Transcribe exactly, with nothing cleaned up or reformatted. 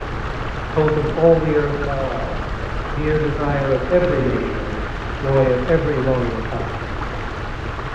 told them all the earth God, dear desire of every nation, joy of every lowly heart.